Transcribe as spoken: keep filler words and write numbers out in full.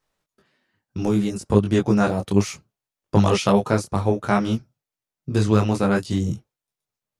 Mój więc podbiegł na ratusz, po marszałka z pachołkami, by złemu zaradzili.